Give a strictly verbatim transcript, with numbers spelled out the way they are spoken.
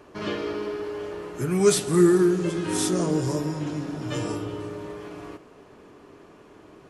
and whispers of sorrow.